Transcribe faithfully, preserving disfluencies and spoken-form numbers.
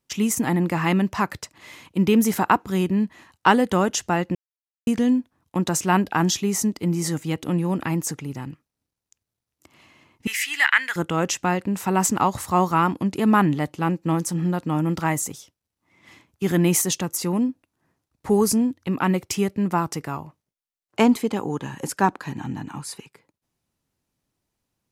schließen einen geheimen Pakt, in dem sie verabreden, alle Deutschbalten zu siedeln und das Land anschließend in die Sowjetunion einzugliedern. Wie viele andere Deutschbalten verlassen auch Frau Rahm und ihr Mann Lettland neunzehnhundertneununddreißig. Ihre nächste Station? Posen im annektierten Warthegau. Entweder oder, es gab keinen anderen Ausweg.